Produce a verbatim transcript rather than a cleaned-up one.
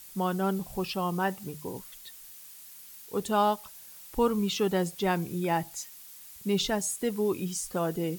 مانان خوش آمد می گفت. اتاق پر می شد از جمعیت، نشسته و ایستاده،